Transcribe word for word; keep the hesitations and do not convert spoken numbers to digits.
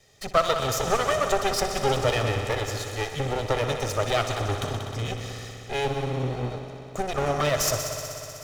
Si parla di insetti, non ho mai mangiato insetti volontariamente, nel senso che involontariamente svariati come tutti, ehm, quindi non ho mai assaggiato.